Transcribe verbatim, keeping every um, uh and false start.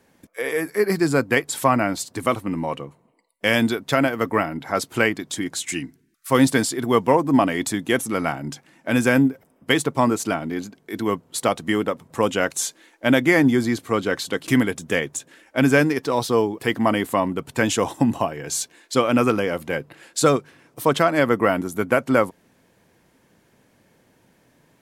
It, it is a debt-financed development model, and China Evergrande has played it to extreme. For instance, it will borrow the money to get the land, and then, based upon this land, it, it will start to build up projects, and again use these projects to accumulate debt. And then it also take money from the potential home buyers, so another layer of debt. So for China Evergrande, the debt level